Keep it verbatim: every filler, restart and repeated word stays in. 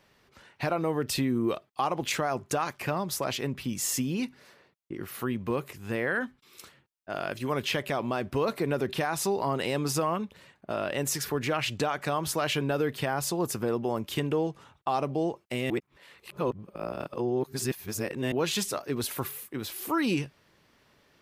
Head on over to audibletrial.com slash NPC. Get your free book there. Uh, if you want to check out my book, Another Castle, on Amazon, uh, N sixty-four josh dot com slash Another Castle. It's available on Kindle, Audible, and uh, was just it was for it was free